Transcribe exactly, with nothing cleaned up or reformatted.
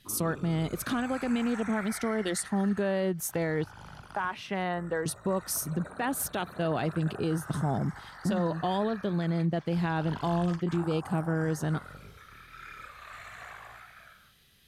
assortment. It's kind of like a mini department store. There's home goods, there's fashion, there's books. The best stuff, though, I think, is the home. So mm-hmm. all of the linen that they have and all of the duvet covers and